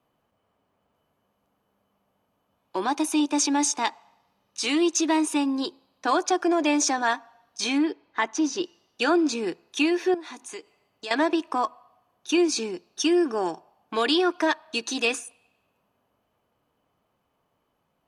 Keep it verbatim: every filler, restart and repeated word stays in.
お待たせいたしました。じゅういちばん線に到着の電車はじゅうはちじよんじゅうきゅうふん発やまびこきゅうじゅうきゅうごう盛岡行きです。